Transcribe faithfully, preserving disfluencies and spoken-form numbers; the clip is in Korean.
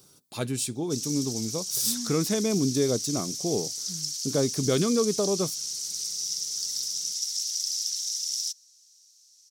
봐주시고 왼쪽 눈도 보면서 음. 그런 세매 문제 같지는 않고 그러니까 그 면역력이 떨어졌